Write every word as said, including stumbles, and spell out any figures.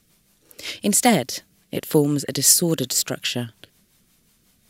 Instead, it forms a disordered structure.